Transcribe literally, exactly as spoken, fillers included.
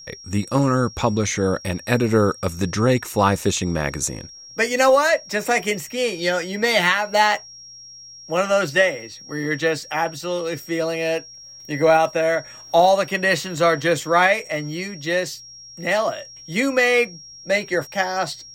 the owner, publisher, and editor of the Drake Fly Fishing magazine. But you know what? Just like in skiing, you know, you may have that one of those days where you're just absolutely feeling it. You go out there, all the conditions are just right, and you just nail it. You may make your cast